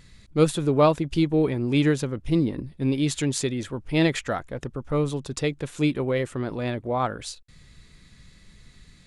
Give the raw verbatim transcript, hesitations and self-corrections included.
Most of the wealthy people and leaders of opinion in the eastern cities were panic-struck at the proposal to take the fleet away from Atlantic waters.